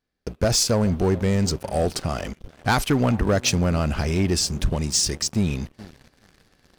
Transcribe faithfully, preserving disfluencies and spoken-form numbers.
the best-selling boy bands of all time. After One Direction went on hiatus in twenty sixteen,